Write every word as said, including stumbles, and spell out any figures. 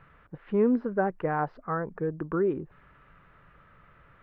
The fumes of that gas aren't good to breathe.